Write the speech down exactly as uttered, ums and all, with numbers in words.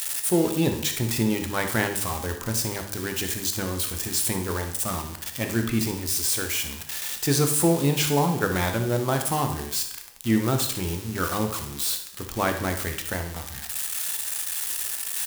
Full inch, continued my grandfather, pressing up the ridge of his nose with his finger and thumb, and repeating his assertion. "'Tis a full inch longer, madam, than my father's." "You must mean your uncle's," replied my great-grandmother.